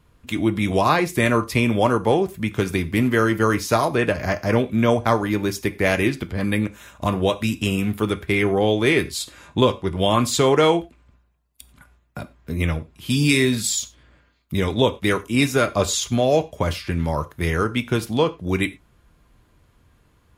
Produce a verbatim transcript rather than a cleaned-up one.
It would be wise to entertain one or both because they've been very, very solid. I, I don't know how realistic that is depending on what the aim for the payroll is. Look, with Juan Soto, uh, you know, he is, you know, look, there is a, a small question mark there because, look, would it